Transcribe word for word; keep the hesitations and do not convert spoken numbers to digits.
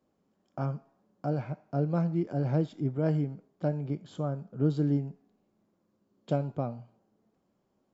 Almahdi Al Haj Ibrahim, Tan Gek Suan, Rosaline Chan Pang.